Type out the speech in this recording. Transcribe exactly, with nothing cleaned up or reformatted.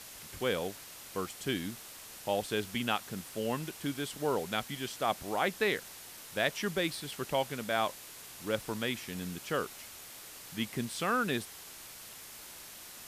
twelve, verse two, Paul says, be not conformed to this world. Now, if you just stop right there, that's your basis for talking about reformation in the church. The concern is